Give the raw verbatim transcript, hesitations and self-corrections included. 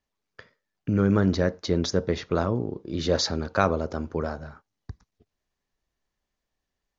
No he menjat gens de peix blau i ja se n'acaba la temporada.